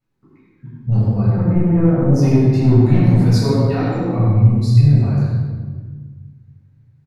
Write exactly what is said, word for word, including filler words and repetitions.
Noch weiter gehen wir sieht Theologieprofessor Jakob Arminius Inwald.